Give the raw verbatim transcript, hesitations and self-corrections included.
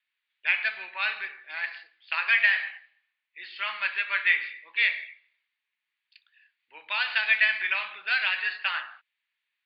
that the Bhopal uh, Sagar Dam is from Madhya Pradesh. Okay. Bhopal Sagar Dam belongs to the Rajasthan.